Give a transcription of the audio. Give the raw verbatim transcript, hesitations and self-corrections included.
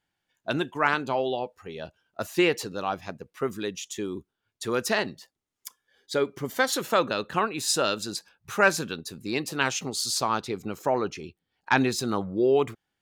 and the Grand Ole Opry, a, a theatre that I've had the privilege to, to attend. So Professor Foggo currently serves as president of the International Society of Nephrology and is an award